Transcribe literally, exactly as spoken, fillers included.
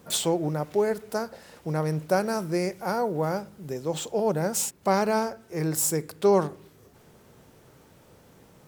una puerta, una ventana de agua de dos horas para el sector